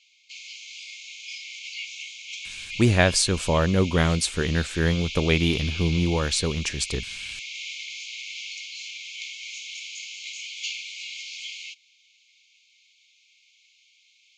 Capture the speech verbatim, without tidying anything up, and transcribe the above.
We have so far no grounds for interfering with the lady in whom you are so interested.